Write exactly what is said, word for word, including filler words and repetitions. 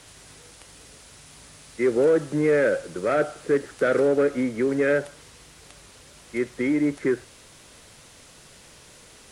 Сегодня, двадцать второго июня, четыре часа.